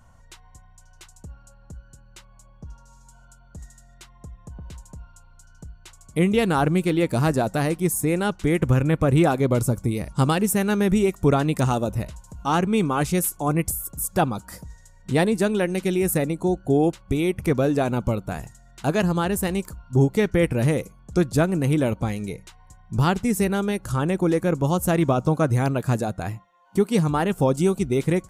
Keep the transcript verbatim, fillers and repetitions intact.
Indian army के लिए कहा जाता है कि सेना पेट भरने पर ही आगे बढ़ सकती है। हमारी सेना में भी एक पुरानी कहावत है, army marches on it's stomach, यानी जंग लड़ने के लिए सैनिकों को पेट के बल जाना पड़ता है। अगर हमारे सैनिक भूखे पेट रहे तो जंग नहीं लड़ पाएंगे। भारतीय सेना में खाने को लेकर बहुत सारी बातों का ध्यान रखा जाता है, क्योंकि हमारे फौजियों की देखरेख